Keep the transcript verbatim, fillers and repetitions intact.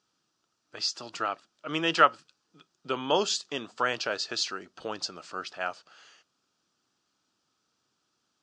They still dropped. I mean, they dropped the most in franchise history points in the first half.